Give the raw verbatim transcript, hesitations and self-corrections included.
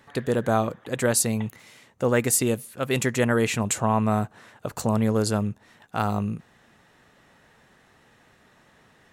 a bit about addressing the legacy of, of intergenerational trauma, of colonialism. Um,